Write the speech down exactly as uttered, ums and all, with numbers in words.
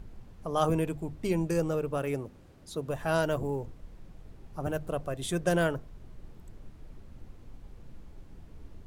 അള്ളാഹുവിനൊരു കുട്ടിയുണ്ട് എന്നവർ പറയുന്നു. സുബ്ഹാനഹു, അവനെത്ര പരിശുദ്ധനാണ്.